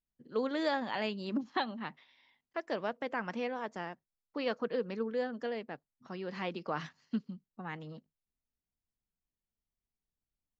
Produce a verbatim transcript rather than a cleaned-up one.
รู้เรื่องอะไรอย่างงี้บ้างค่ะถ้าเกิดว่าไปต่างประเทศเราอาจจะคุยกับคนอื่นไม่รู้เรื่องก็เลยแบบขออยู่ไทยดีกว่าประมาณนี้